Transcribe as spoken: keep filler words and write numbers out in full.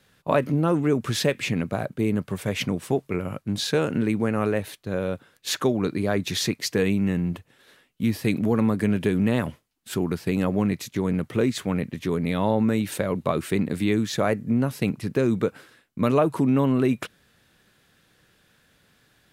I had no real perception about being a professional footballer, and certainly when I left uh, school at the age of sixteen and you think, what am I going to do now, sort of thing. I wanted to join the police, wanted to join the army, failed both interviews, so I had nothing to do. But my local non-league